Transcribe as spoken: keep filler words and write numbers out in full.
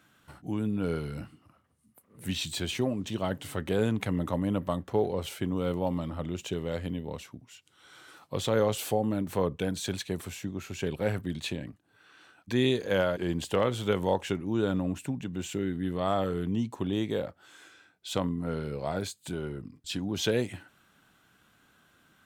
uden øh, visitation direkte fra gaden, kan man komme ind og banke på og finde ud af, hvor man har lyst til at være hen i vores hus. Og så er jeg også formand for Dansk Selskab for Psykosocial Rehabilitering. Det er en størrelse, der er vokset ud af nogle studiebesøg. Vi var øh, ni kollegaer, som øh, rejste øh, til U S A.